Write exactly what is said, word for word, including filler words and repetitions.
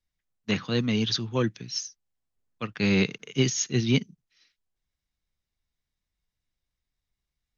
dejó de medir sus golpes, porque es, es bien,